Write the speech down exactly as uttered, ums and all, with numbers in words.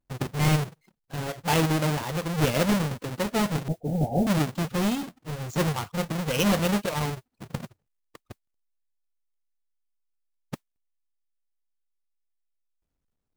Việt Nam. À, bay đi bay lại nó cũng dễ, với mình tiền tết đó thì nó cũng đổ nhiều chi phí, ừ, sinh hoạt nó cũng rẻ hơn mấy nước châu Âu.